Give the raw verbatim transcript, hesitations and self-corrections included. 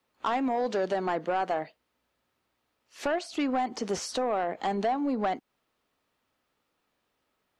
I'm older than my brother. First we went to the store, and then we went